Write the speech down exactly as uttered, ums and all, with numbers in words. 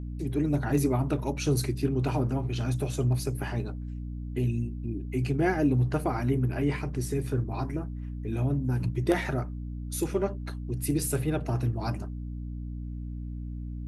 بتقول انك عايز يبقى عندك اوبشنز كتير متاحه قدامك، مش عايز تحصر نفسك في حاجه. ال- الاجماع اللي متفق عليه من اي حد سافر معادله، اللي هو انك بتحرق سفنك وتسيب السفينه بتاعت المعادله.